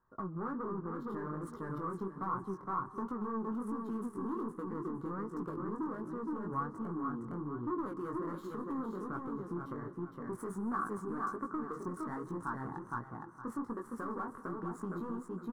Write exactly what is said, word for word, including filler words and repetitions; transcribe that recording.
Award-winning British journalist Georgie Fox interviewing E C G's leading figures and doers to get you the answers you want and want and need. Here are the ideas that are shaping and disrupting the future. This is not your typical business strategy podcast. Listen to the So What from B C G.